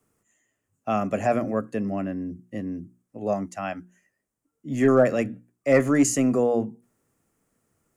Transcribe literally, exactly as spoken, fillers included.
um, but haven't worked in one in, in a long time. You're right. Like every single